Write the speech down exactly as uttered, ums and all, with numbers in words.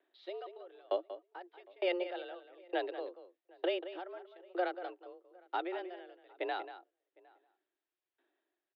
సింగపూర్లో అధ్యక్ష ఎన్నికలలో గెలిచినందుకు శ్రీ ధర్మన్ షణ్ముగరత్నంకు అభినందనలు తెలిపిన